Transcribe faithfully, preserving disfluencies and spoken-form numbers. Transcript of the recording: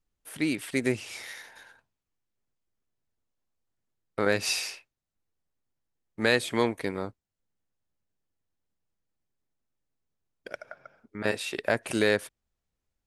فري فري دي. ماشي. ماشي ممكن اه. ماشي، اكل